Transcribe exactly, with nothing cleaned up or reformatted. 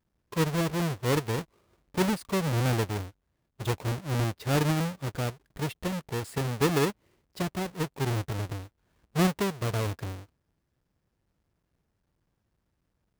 ᱠᱚᱨᱣᱟ ᱨᱮᱱ ᱦᱚᱲ ᱫᱚ ᱯᱩᱞᱤᱥ ᱠᱚ ᱢᱟᱱᱟ ᱞᱮᱫᱮᱭᱟ ᱡᱚᱠᱷᱚᱱ ᱩᱱᱤ ᱪᱷᱟᱹᱲ ᱧᱟᱢ ᱟᱠᱟᱫ ᱠᱷᱨᱤᱥᱴᱟᱱ ᱠᱚ ᱥᱮᱱ ᱵᱮᱞᱮ ᱪᱟᱯᱟᱫ ᱮ ᱠᱩᱨᱩᱢᱩᱴᱩ ᱞᱮᱫᱟ ᱢᱮᱱᱛᱮ ᱵᱟᱰᱟᱭ ᱟᱠᱟᱱᱟ।